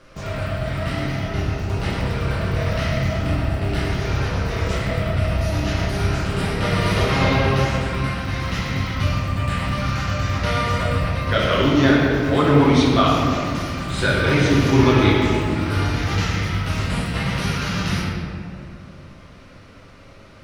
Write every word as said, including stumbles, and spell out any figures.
Catalunya Fora Municipal. Serveis informatius.